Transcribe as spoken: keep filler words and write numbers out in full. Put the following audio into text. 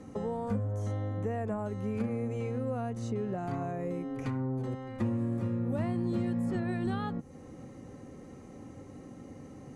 want, then I'll give you what you like. When you turn up